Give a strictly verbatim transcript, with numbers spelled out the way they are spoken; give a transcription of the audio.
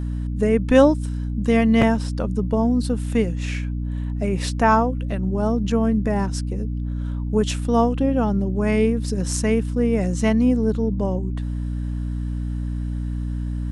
They built their nest of the bones of fish, a stout and well-joined basket, which floated on the waves as safely as any little boat.